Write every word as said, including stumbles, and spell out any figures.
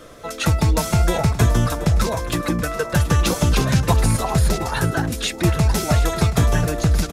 Çok olan bu aklımın kanı yok. Çünkü bende dert çok çok. Bak sağa sola hele hiçbir kolay yok.